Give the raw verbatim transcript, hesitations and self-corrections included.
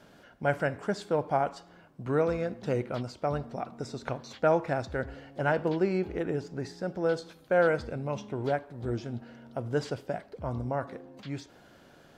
My friend Chris Philpott's brilliant take on the spelling plot. This is called Spellcaster, and I believe it is the simplest, fairest, and most direct version of this effect on the market. You